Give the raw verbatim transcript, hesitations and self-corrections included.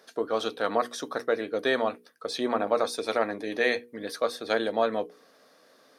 Facebooki asutaja Mark Zuckerbergiga teemal, kas viimane varastas ära nende idee, millest kasvas välja maailma